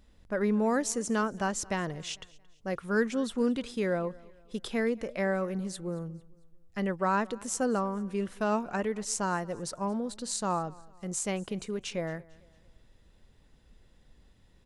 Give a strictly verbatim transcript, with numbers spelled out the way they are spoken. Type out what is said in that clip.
But remorse is not thus banished. Like Virgil's wounded hero, he carried the arrow in his wound. And arrived at the salon, Villefort uttered a sigh that was almost a sob and sank into a chair.